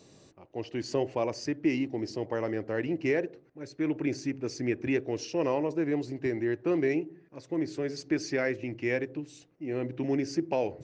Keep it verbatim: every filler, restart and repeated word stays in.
A Constituição fala C P I, Comissão Parlamentar de Inquérito, mas pelo princípio da simetria constitucional nós devemos entender também as comissões especiais de inquéritos em âmbito municipal.